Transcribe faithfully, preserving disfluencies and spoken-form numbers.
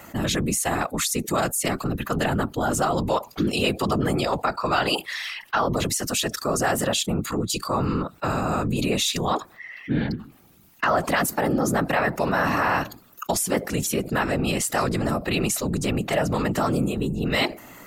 že by sa už situácia ako napríklad Rana Plaza alebo jej podobné neopakovali, alebo že by sa to všetko zázračným prútikom uh, vyriešilo. Hmm. Ale transparentnosť nám práve pomáha osvetliť tie tmavé miesta odevného priemyslu, kde my teraz momentálne nevidíme.